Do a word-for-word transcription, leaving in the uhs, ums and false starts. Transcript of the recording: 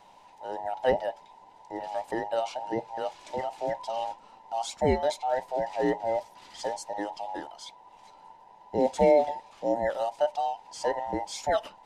United Unification Week twenty fourteen, the strongest iPhone halo since the nineteen eighties. Although over a fifty-seven month streak